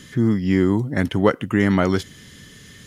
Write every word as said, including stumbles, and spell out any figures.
to you, and to what degree am I listening